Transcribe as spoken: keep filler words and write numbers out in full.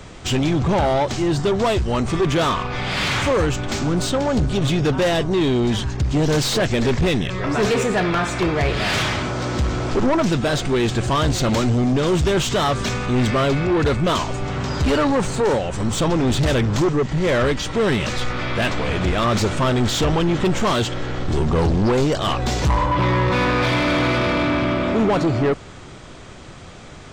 The person you call is the right one for the job. First, when someone gives you the bad news, get a second opinion. So this is a must-do right now. But one of the best ways to find someone who knows their stuff is by word of mouth. Get a referral from someone who's had a good repair experience. That way, the odds of finding someone you can trust will go way up. We want to hear